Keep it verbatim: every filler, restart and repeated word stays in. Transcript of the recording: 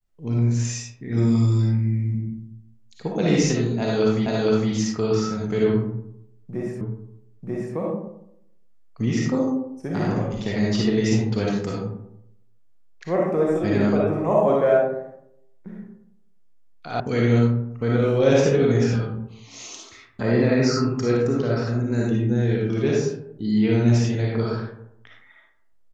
Un, ci- un- ¿cómo le dicen a los, vi- a los viscos en Perú? Vis- ¿Visco? ¿Visco? Ah, Sí. no, es que acá en Chile le dicen tuerto. Tuerto, eso tiene Bueno, falta un ojo acá. ah, bueno, bueno, lo voy a hacer con eso. Había una vez un tuerto trabajando en una tienda de verduras y llega una señora coja.